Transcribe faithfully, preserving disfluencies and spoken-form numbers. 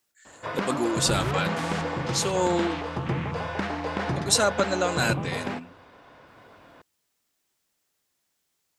na pag-uusapan. So, pag-usapan na lang natin